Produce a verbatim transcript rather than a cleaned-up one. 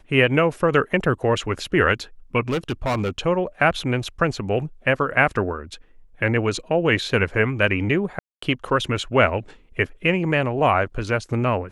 He had no further intercourse with spirits, but lived upon the total abstinence principle ever afterwards, and it was always said of him that he knew how to keep Christmas well, if any man alive possessed the knowledge.